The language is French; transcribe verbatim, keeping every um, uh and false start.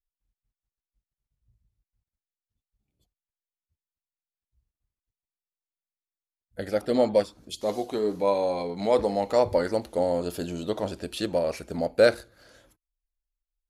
Exactement, bah, je t'avoue que bah, moi, dans mon cas, par exemple, quand j'ai fait du judo, quand j'étais petit, bah, c'était mon père.